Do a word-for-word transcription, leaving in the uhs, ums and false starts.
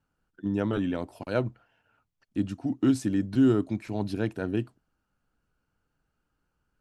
Yamal, il est incroyable. Et du coup, eux, c'est les deux euh, concurrents directs avec